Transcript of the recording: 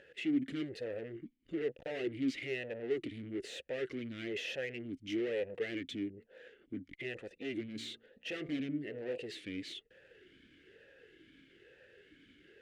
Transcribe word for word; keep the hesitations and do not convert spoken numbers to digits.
She would come to him, put her paw in his hand, and look at him with sparkling eyes shining with joy and gratitude, would pant with eagerness, jump at him, and lick his face.